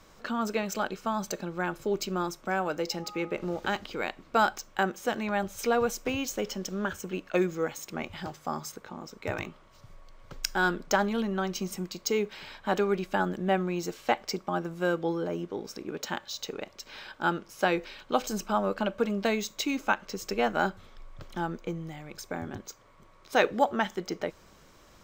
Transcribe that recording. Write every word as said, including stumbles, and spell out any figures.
Cars are going slightly faster, kind of around forty miles per hour, they tend to be a bit more accurate, but um, certainly around slower speeds they tend to massively overestimate how fast the cars are going. Um, Daniel in nineteen seventy-two had already found that memory is affected by the verbal labels that you attach to it. Um, so Loftus and Palmer were kind of putting those two factors together um, in their experiment. So what method did they